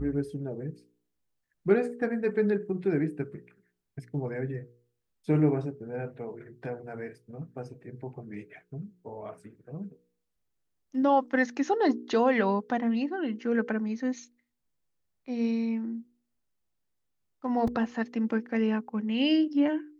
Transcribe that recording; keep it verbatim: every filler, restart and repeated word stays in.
Vives una vez. Bueno, es que también depende del punto de vista, porque es como de, oye, solo vas a tener a tu abuelita una vez, ¿no? Pasa tiempo con ella, ¿no? O así, ¿no? No, pero es que eso no es YOLO. Para mí eso no es YOLO. Para mí eso es eh, como pasar tiempo de calidad con ella.